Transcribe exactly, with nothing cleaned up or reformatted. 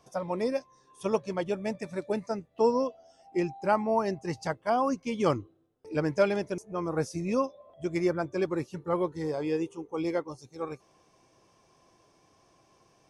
salmoneras son los que mayormente frecuentan todo el tramo entre Chacao y Quellón. Lamentablemente no me recibió. Yo quería plantearle, por ejemplo, algo que había dicho un colega consejero regional.